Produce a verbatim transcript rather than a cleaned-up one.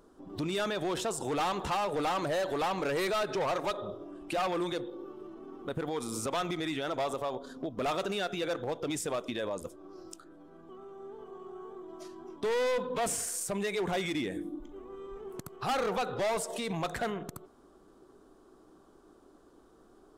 दुनिया में वो शख्स गुलाम था, गुलाम है, गुलाम रहेगा, जो हर वक्त क्या बोलूंगे मैं, फिर वो जबान भी मेरी जो है ना बाज़ दफा वो बलागत नहीं आती अगर बहुत तमीज से बात की जाए बाज़ दफा, तो बस समझे कि उठाई गिरी है। हर वक्त बॉस की मक्खन